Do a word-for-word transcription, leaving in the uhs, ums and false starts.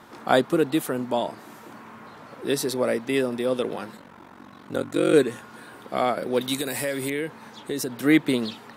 I put a different ball. This is what I did on the other one. Not good. Uh, what you're gonna have here is a dripping